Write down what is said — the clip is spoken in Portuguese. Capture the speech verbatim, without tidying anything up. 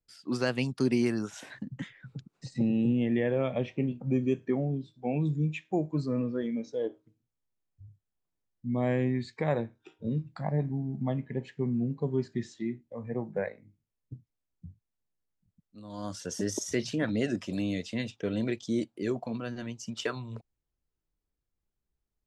os aventureiros. Sim, ele era. Acho que ele devia ter uns bons vinte e poucos anos aí nessa época. Mas, cara, um cara do Minecraft que eu nunca vou esquecer é o Herobrine. Nossa, você tinha medo que nem eu tinha? Tipo, eu lembro que eu completamente sentia muito.